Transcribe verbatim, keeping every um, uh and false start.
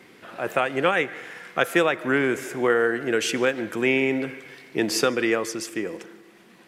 I thought, you know, I, I feel like Ruth, where, you know, she went and gleaned in somebody else's field.